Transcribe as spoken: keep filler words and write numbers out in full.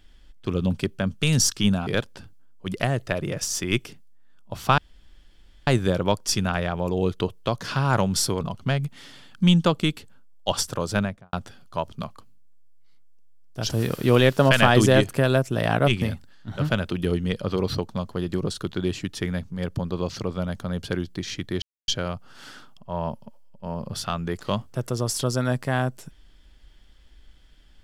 tulajdonképpen pénzt kínálért, hogy elterjesszék a Pfizer vakcinájával oltottak háromszornak meg, mint akik AstraZenecát kapnak. Tehát, ha jól értem, a Pfizer-t kellett lejáratni? Igen. Uh-huh. De a fene tudja, hogy az oroszoknak, vagy egy orosz kötődésű cégnek miért pont az AstraZeneca népszerűsítése a, a, a, a szándéka. Tehát az AstraZenecát